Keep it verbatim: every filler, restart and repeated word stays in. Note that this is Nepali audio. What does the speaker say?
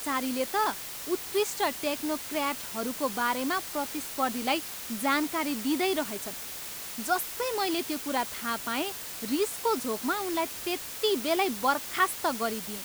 कर्मचारीले त उत्कृष्ट टेक्नोक्र्याटहरूको बारेमा प्रतिस्पर्धीलाई जानकारी दिँदै रहेछन्। जस्तै मैले त्यो कुरा थाहा पाएँ, रिसको झोकमा उनलाई त्यति बेलै बर्खास्त गरिदिएँ।